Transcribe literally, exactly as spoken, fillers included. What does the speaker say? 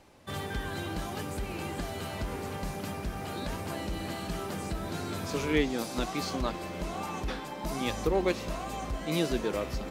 К сожалению, написано не трогать и не забираться.